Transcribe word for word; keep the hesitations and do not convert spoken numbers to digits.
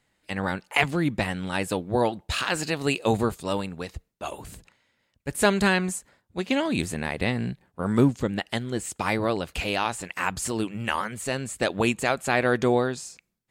And around every bend lies a world positively overflowing with both. But sometimes we can all use a night in, removed from the endless spiral of chaos and absolute nonsense that waits outside our doors.